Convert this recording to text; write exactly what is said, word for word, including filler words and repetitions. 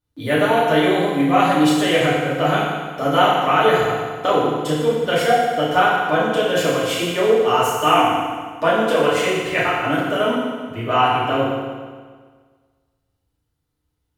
यदा तयोः विवाहनिश्चयः कृतः तदा प्रायः तौ चतुर्दश तथा पञ्चदश वर्षीयौ आस्ताम्, पञ्चवर्षेभ्यः अनन्तरं विवाहितौ।